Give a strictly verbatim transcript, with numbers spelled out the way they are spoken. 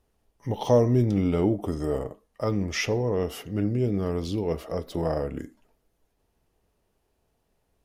Meqqar mi nella akk da, ad nemcawaṛ ɣef melmi ad nerzu ɣef At Waɛli.